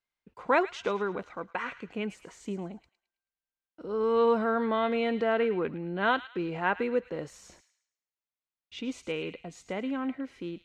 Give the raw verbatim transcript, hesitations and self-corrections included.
crouched over with her back against the ceiling. Oh, her mommy and daddy would not be happy with this. She stayed as steady on her feet